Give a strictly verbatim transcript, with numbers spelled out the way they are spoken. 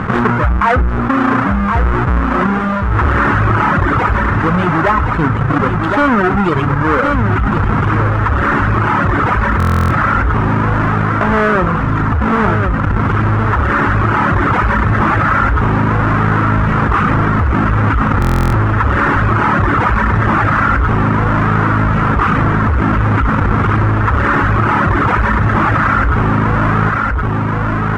Well, maybe that seems to be the king really good. Oh, oh.